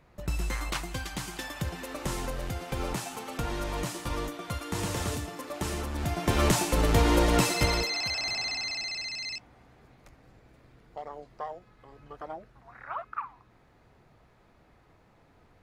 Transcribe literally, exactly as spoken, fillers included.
Para o tal na canal.